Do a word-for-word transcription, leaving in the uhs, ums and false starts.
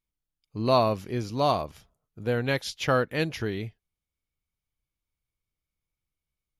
Love is love. Their next chart entry